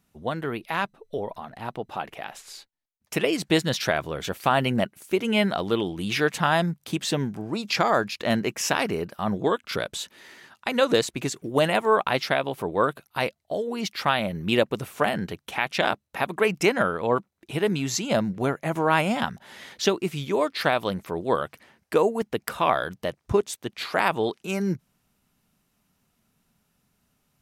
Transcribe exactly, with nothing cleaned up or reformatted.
Wondery app or on Apple Podcasts. Today's business travelers are finding that fitting in a little leisure time keeps them recharged and excited on work trips. I know this because whenever I travel for work, I always try and meet up with a friend to catch up, have a great dinner, or hit a museum wherever I am. So if you're traveling for work, go with the card that puts the travel in